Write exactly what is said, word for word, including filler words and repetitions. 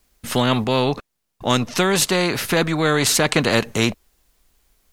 Flambeau on Thursday, February second at eight.